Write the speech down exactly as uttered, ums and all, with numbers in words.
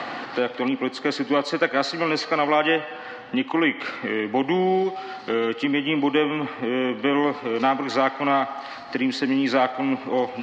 té aktuální politické situace, tak já jsem měl dneska na vládě několik bodů. Tím jedním bodem byl návrh zákona, kterým se mění zákon o